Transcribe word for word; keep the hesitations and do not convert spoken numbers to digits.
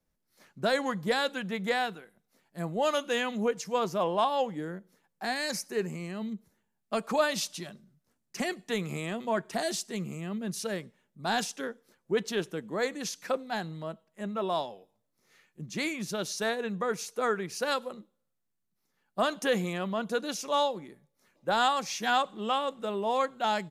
They were gathered together, and one of them, which was a lawyer, asked him a question, tempting him or testing him and saying, Master, which is the greatest commandment in the law? And Jesus said in verse thirty-seven, unto him, unto this lawyer, thou shalt love the Lord thy